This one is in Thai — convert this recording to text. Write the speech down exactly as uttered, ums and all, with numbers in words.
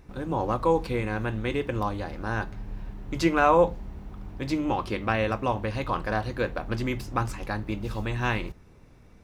เอ้ยหมอว่าก็โอเคนะมันไม่ได้เป็นรอยใหญ่มากจริงๆแล้วจริงๆหมอเขียนใบรับรองไปให้ก่อนก็ได้ถ้าเกิดแบบมันจะมีบางสายการบินที่เขาไม่ให้